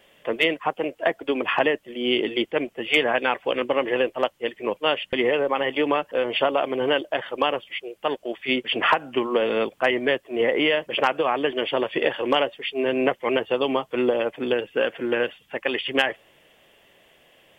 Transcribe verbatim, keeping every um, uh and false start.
تنظيم حتى نتاكدوا من الحالات اللي اللي تم تسجيلها. نعرفوا ان البرنامج هذا انطلق في ألفين واثناش، فلهذا معناها اليوم ان شاء الله من هنا لاخر مارس باش ننطلقوا في باش نحددوا القائمات النهائيه باش نعدوها على اللجنه ان شاء الله في اخر مارس باش ننفعوا الناس هذوما في في في السكن الاجتماعي.